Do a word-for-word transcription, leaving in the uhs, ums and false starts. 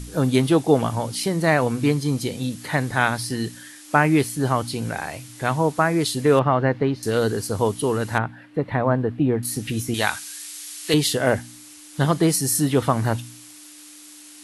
嗯研究过嘛吼，现在我们边境检疫看它是八月四号进来，然后八月十六号在 day 十二的时候做了它在台湾的第二次 P C R day 十二，然后 day 十四就放它